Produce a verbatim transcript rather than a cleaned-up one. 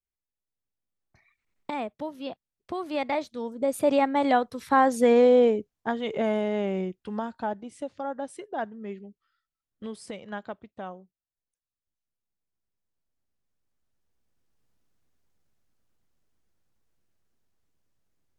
É, por via, por via das dúvidas, seria melhor tu fazer, a gen- é, tu marcar de ser fora da cidade mesmo, no, cen- na capital.